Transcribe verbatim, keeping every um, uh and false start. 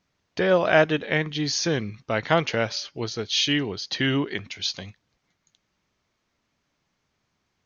Dale added Angie's sin, by contrast, was that she was too interesting.